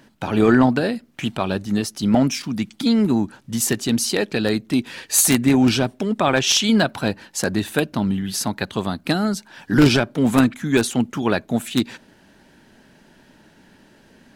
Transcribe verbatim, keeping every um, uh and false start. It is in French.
par les Hollandais, puis par la dynastie mandchoue des Qing au dix-septième siècle. Elle a été cédée au Japon par la Chine après sa défaite en mille huit cent quatre-vingt-quinze. Le Japon vaincu à son tour l'a confiée